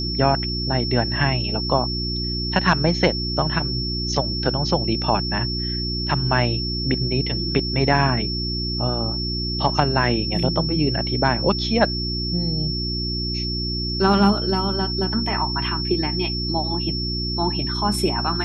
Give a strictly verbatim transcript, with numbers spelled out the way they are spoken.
ยอดรายเดือนให้ แล้วก็ถ้าทำไม่เสร็จต้องทำส่งเธอต้องส่งรีพอร์ตนะทำไมบินนี้ถึงปิดไม่ได้ เออเพราะอะไรอย่างเงี้ยเราต้องไปยืนอธิบาย โอ้เครียด อืมแล้วแล้วแล้วแล้วตั้งแต่ออกมาทำฟรีแลนซ์เนี่ยมองเห็นมองเห็นข้อเสียบ้างไหม